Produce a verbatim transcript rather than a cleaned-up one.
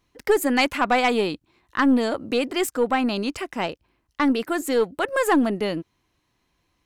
गोजोन्नाय थाबाय आयै, आंनो बे ड्रेसखौ बायनायनि थाखाय। आं बेखौ जोबोद मोजां मोनदों।